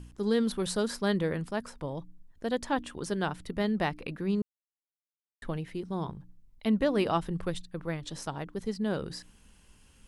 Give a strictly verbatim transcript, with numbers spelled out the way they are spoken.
The limbs were so slender and flexible that a touch was enough to bend back a green twenty feet long, and Billy often pushed a branch aside with his nose.